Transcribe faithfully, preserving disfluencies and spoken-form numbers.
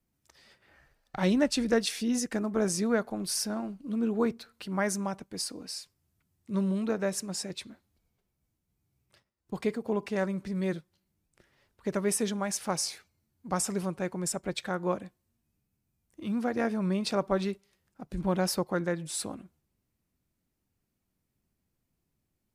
A inatividade física no Brasil é a condição número oito que mais mata pessoas. No mundo é a décima sétima. Por que que eu coloquei ela em primeiro? Porque talvez seja o mais fácil. Basta levantar e começar a praticar agora. Invariavelmente ela pode aprimorar a sua qualidade do sono.